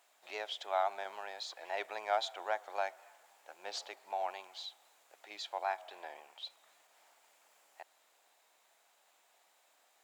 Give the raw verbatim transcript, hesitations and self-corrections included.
gifts to our memories, enabling us to recollect the mystic mornings, the peaceful afternoons.